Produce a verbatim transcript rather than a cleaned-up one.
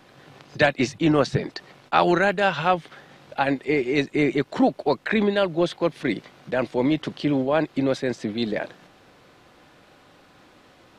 that is innocent. I would rather have an, a, a, a crook or criminal go scot-free than for me to kill one innocent civilian.